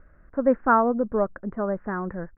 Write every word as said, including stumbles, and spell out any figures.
So they followed the brook until they found her.